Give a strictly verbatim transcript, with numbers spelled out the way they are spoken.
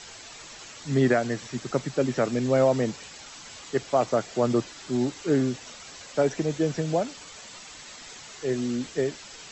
Mira, necesito capitalizarme nuevamente. ¿Qué pasa cuando tú, eh, ¿sabes quién es Jensen Huang? El, el,